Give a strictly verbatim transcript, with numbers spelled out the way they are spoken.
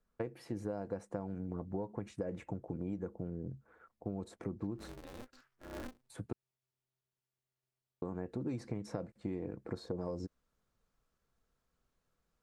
vai precisar gastar uma boa quantidade com comida, com, com outros produtos. Super, né? Tudo isso que a gente sabe que o profissional